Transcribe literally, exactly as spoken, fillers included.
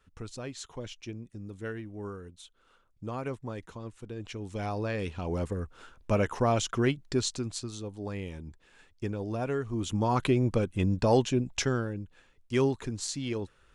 precise question in the very words, not of my confidential valet, however, but across great distances of land, in a letter whose mocking but indulgent turn ill concealed